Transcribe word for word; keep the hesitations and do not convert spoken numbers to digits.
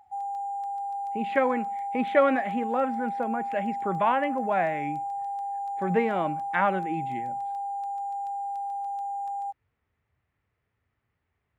He's showing, he's showing that He loves them so much that He's providing a way for them out of Egypt.